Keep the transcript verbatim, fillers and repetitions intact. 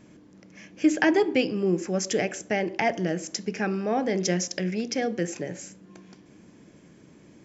His other big move was to expand Atlas to become more than just a retail business